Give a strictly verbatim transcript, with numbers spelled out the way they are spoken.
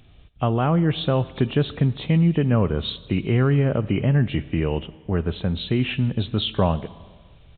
Allow yourself to just continue to notice the area of the energy field where the sensation is the strongest.